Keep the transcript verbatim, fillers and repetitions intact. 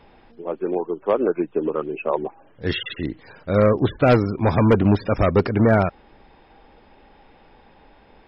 ዋዜማው ገብቷል። ነገ ይጀምራል ኢንሻአላህ። እሺ ኡስታዝ መሐመድ ሙስጠፋ በቅድሚያ